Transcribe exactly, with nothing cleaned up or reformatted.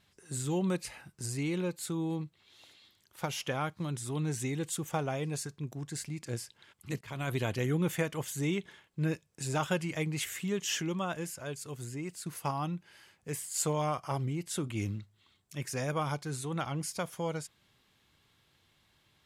so mit Seele zu verstärken und so eine Seele zu verleihen, dass es ein gutes Lied ist. Das kann er wieder. Der Junge fährt auf See. Eine Sache, die eigentlich viel schlimmer ist, als auf See zu fahren, ist zur Armee zu gehen. Ich selber hatte so eine Angst davor, dass